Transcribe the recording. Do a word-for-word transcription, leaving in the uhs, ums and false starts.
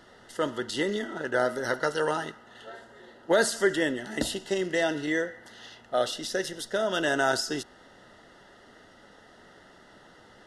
from Virginia. I've got that right? West Virginia. And she came down here. Uh, she said she was coming, and I see